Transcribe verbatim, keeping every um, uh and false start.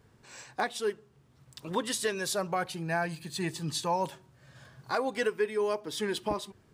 Actually, we'll just end this unboxing now. You can see it's installed. I will get a video up as soon as possible.